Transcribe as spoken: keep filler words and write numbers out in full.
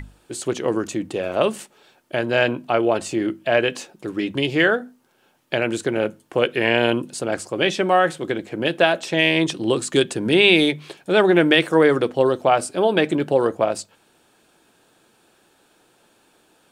switch over to dev, and then I want to edit the README here. And I'm just going to put in some exclamation marks. We're going to commit that change. Looks good to me. And then we're going to make our way over to pull request, and we'll make a new pull request.